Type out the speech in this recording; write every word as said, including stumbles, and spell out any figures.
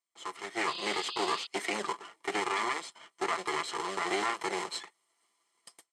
Ofreció mil escudos y cinco trirremes durante la Segunda Liga Ateniense.